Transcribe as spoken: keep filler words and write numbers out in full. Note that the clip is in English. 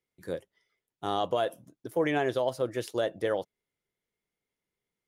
good. Uh, but the 49ers also just let Darryl